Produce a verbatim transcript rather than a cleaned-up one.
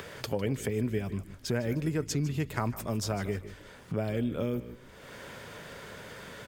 treuen Fan werden. Das wäre eigentlich eine ziemliche Kampfansage, weil äh,